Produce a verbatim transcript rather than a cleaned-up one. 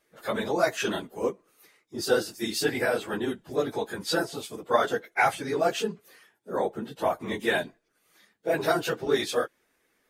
coming election, unquote. He says if the city has renewed political consensus for the project after the election, they're open to talking again. Bend Township Police are